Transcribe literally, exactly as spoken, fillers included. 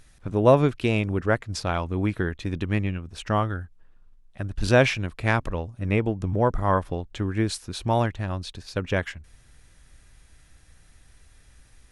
For the love of gain would reconcile the weaker to the dominion of the stronger, and the possession of capital enabled the more powerful to reduce the smaller towns to subjection.